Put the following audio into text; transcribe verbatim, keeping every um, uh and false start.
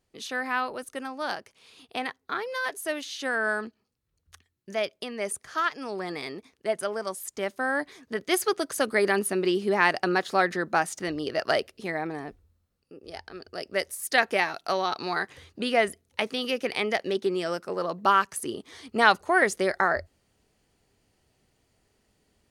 sure how it was going to look. And I'm not so sure that in this cotton linen that's a little stiffer, that this would look so great on somebody who had a much larger bust than me, that like, here, I'm going to, yeah, I'm, like that stuck out a lot more, because I think it could end up making you look a little boxy. Now, of course, there are